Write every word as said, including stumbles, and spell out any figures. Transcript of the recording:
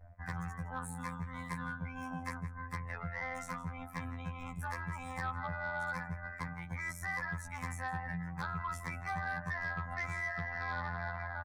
Um sorriso lindo, eu deixo infinito de amor. E se Deus quiser, vamos ficar até o fim.